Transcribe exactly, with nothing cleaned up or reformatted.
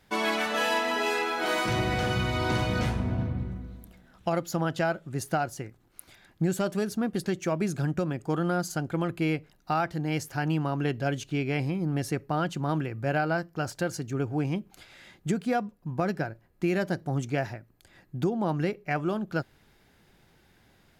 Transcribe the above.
और अब समाचार विस्तार से। न्यू साउथ वेल्स में पिछले चौबीस घंटों में कोरोना संक्रमण के आठ नए स्थानीय मामले दर्ज किए गए हैं। इनमें से पाँच मामले बेराला क्लस्टर से जुड़े हुए हैं, जो कि अब बढ़कर तेरह तक पहुंच गया है। दो मामले एवलॉन क्लस्टर